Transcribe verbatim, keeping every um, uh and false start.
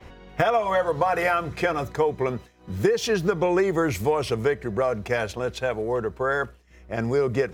Hello, everybody. I'm Kenneth Copeland. This is the Believer's Voice of Victory broadcast. Let's have a word of prayer, and we'll get